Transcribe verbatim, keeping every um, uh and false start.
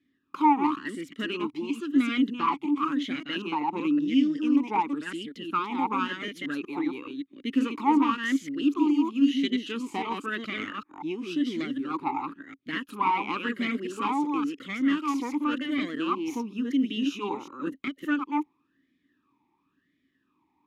CarMax is putting peace of mind back in car shopping by putting you in the driver's seat to find a ride that's right for you. Because at CarMax, we believe you shouldn't just settle for a car. You should love your car. That's why every car we sell is CarMax certified quality, so you can be sure with upfront